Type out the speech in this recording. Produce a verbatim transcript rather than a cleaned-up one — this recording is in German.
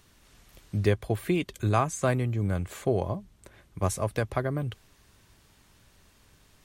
Der Prophet las seinen Jüngern vor, was auf der Pergament